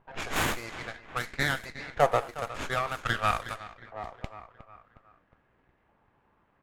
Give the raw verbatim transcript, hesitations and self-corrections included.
accessibile, poiché è adibita ad abitazione privata.